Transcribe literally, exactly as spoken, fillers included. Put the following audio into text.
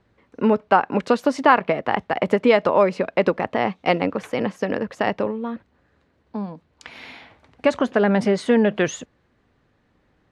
Mutta, mutta se olisi tosi tärkeää, että, että se tieto olisi jo etukäteen ennen kuin sinne synnytykseen tullaan. Mm. Keskustelemme siis synnytys